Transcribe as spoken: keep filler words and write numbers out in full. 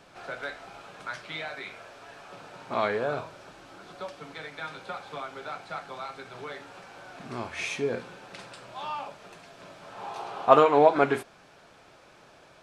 Cedric Macchiadi. Oh yeah. Stopped him getting down the touchline with that tackle out in the wing. Oh shit. Oh. I don't know what my def